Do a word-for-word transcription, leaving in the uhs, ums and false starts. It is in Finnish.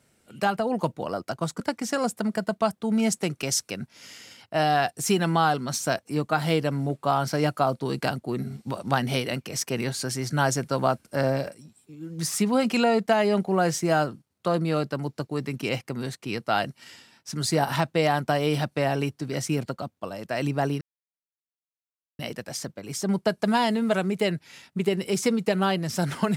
täältä ulkopuolelta, koska kaikki sellaista, mikä tapahtuu miesten kesken ää, siinä maailmassa, joka heidän mukaansa jakautuu ikään kuin vain heidän kesken, jossa siis naiset ovat ää, sivuhenkilöitä, jonkunlaisia toimijoita, mutta kuitenkin ehkä myöskin jotain semmoisia häpeään tai ei häpeään liittyviä siirtokappaleita, eli välineitä tässä pelissä. Mutta että mä en ymmärrä, miten, miten ei se, mitä nainen sanoo, niin